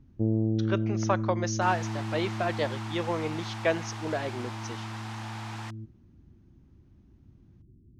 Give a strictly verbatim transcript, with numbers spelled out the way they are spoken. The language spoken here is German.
Drittens, Herr Kommissar, ist der Beifall der Regierungen nicht ganz uneigennützig.